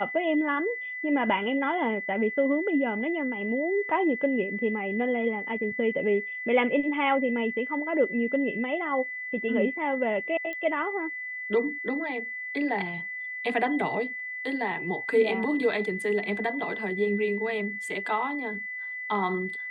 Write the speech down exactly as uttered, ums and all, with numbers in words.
hợp với em lắm. Nhưng mà bạn em nói là tại vì xu hướng bây giờ nếu như mày muốn có nhiều kinh nghiệm thì mày nên lên làm agency, tại vì mày làm in-house thì mày sẽ không có được nhiều kinh nghiệm mấy đâu. Thì chị ừ. nghĩ sao về cái cái đó ha? Đúng, đúng em. Ý là em phải đánh đổi. Ý là một khi yeah. em bước vô agency là em phải đánh đổi thời gian riêng của em. Sẽ có nha. Um,